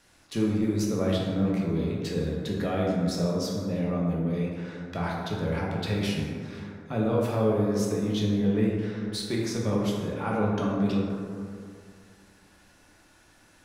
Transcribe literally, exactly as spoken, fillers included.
to use the light of the Milky Way to, to guide themselves when they are on their way back to their habitation. I love how it is that Eugenia Leigh speaks about the adult dung beetle